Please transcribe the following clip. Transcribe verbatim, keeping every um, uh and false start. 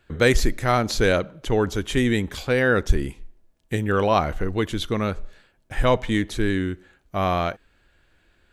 basic concept towards achieving clarity in your life, which is going to help you to uh,